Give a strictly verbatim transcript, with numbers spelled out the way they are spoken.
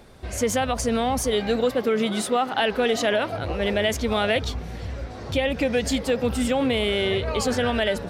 C'est ça forcément, c'est les deux grosses pathologies du soir, alcool et chaleur, les malaises qui vont avec. Quelques petites contusions, mais essentiellement malaises.